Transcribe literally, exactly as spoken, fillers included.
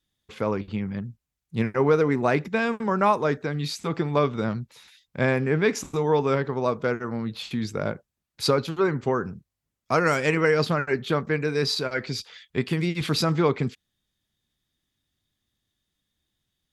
fellow human. You know, whether we like them or not like them, you still can love them. And it makes the world a heck of a lot better when we choose that. So it's really important. I don't know. Anybody else want to jump into this? Because uh, it can be, for some people, it can